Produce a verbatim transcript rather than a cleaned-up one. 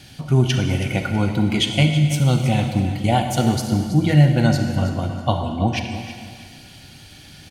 Aprócska gyerekek voltunk, és együtt szaladgáltunk, játszadoztunk ugyanebben az udvarban, ahol most